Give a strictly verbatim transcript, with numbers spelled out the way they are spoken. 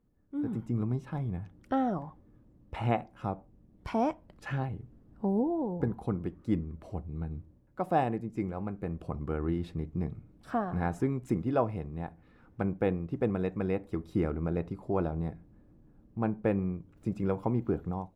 แต่จริงๆแล้วไม่ใช่นะอ้าวแพะครับแพะใช่โอ้เป็นคนไปกินผลมันกาแฟเนี่ยจริงๆแล้วมันเป็นผลเบอร์รี่ชนิดหนึ่งนะฮะซึ่งสิ่งที่เราเห็นเนี่ยมันเป็นที่เป็นเมล็ดเมล็ดเขียวๆหรือเมล็ดที่คั่วแล้วเนี่ยมันเป็นจริงๆแล้วเขามีเปลือกนอก